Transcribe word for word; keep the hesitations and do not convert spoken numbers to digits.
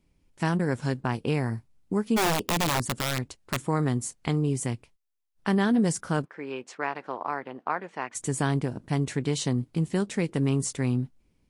Founder of Hood by Air, working on the idioms of art, performance, and music. Anonymous Club creates radical art and artifacts designed to upend tradition, infiltrate the mainstream.